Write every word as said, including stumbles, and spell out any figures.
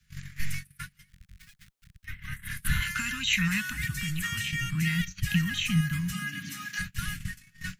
Короче, моя подруга не хочет гулять и очень долго идет.